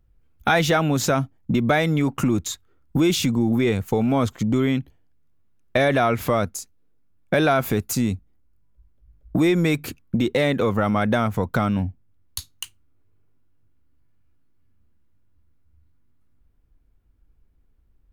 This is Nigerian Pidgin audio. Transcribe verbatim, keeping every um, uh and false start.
Aisha Musa dey buy new clothes wey she go wear for mosque during Eid al-Fitr el-Fitr wey make the end of Ramadan for Kano.